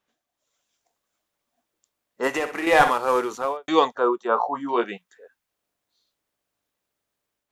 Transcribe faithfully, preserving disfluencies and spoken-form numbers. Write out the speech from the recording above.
Я тебе прямо говорю, с головенкой у тебя хуевенькая.